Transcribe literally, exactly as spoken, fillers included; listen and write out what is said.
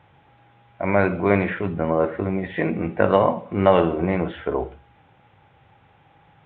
ama deg wayen icudden ɣef udem-is n talɣa neɣ lebni n usefru.